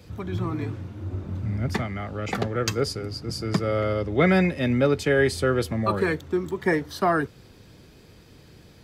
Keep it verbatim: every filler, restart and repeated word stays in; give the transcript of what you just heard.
What is on there? That's not Mount Rushmore, whatever this is. This is uh, the Women in Military Service Memorial. Okay, okay, sorry.